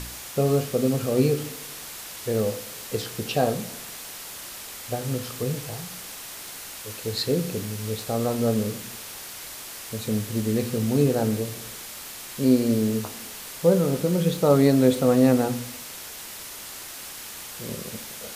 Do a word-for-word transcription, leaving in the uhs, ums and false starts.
Todos podemos oír, pero escuchar, darnos cuenta de que sé que me está hablando a mí, es un privilegio muy grande. Y bueno, lo que hemos estado viendo esta mañana,